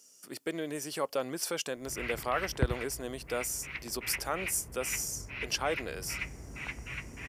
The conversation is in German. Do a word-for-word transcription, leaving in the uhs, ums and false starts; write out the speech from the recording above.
Ich bin mir nicht sicher, ob da ein Missverständnis in der Fragestellung ist, nämlich dass die Substanz das Entscheidende ist.